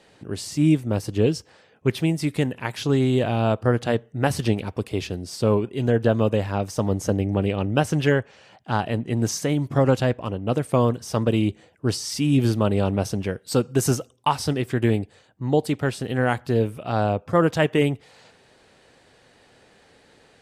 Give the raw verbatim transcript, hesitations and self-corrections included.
receive messages, which means you can actually uh, prototype messaging applications. So in their demo, they have someone sending money on Messenger, uh, and in the same prototype on another phone, somebody receives money on Messenger. So this is awesome if you're doing multi-person interactive uh, prototyping.